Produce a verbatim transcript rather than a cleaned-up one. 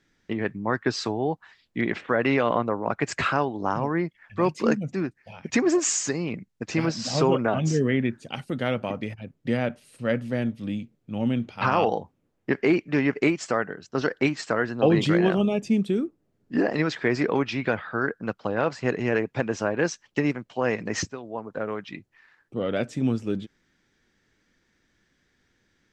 and you had Marc Gasol, you had Freddie on the Rockets, Kyle Lowry, bro. Like, was, dude, the team was insane. The team that, was that so was nuts. Underrated. I forgot about they had they had Fred VanVleet, Norman Powell. Powell. You have eight, dude. You have eight starters. Those are eight starters in the league right now. O G was on that team too. Yeah, and it was crazy. O G got hurt in the playoffs. He had he had appendicitis. Didn't even play, and they still won without O G. Bro, that team was legit.